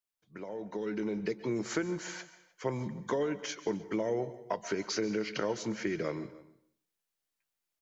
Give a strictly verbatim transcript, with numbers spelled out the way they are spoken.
blau-goldenen Decken fünf von Gold und Blau abwechselnde Straußenfedern.